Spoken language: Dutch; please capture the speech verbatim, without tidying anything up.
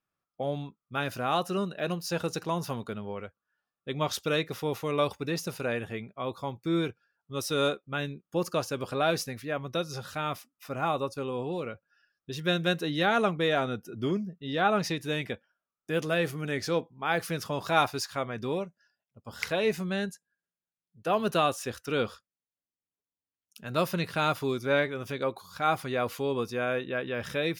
om mijn verhaal te doen en om te zeggen dat ze klant van me kunnen worden. Ik mag spreken voor, voor logopedistenvereniging, ook gewoon puur omdat ze mijn podcast hebben geluisterd. En ik van ja, maar dat is een gaaf verhaal, dat willen we horen. Dus je bent, bent een jaar lang ben je aan het doen, een jaar lang zit je te denken, dit levert me niks op, maar ik vind het gewoon gaaf, dus ik ga mee door. Op een gegeven moment, dan betaalt het zich terug. En dat vind ik gaaf hoe het werkt. En dat vind ik ook gaaf van jouw voorbeeld. Jij, jij, jij geeft